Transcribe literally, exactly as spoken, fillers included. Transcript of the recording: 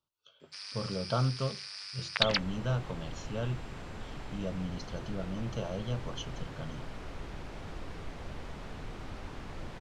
Por lo tanto, está unida comercial y administrativamente a ella por su cercanía.